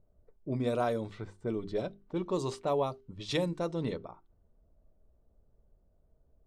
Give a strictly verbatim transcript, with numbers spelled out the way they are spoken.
umierają wszyscy ludzie, tylko została wzięta do nieba.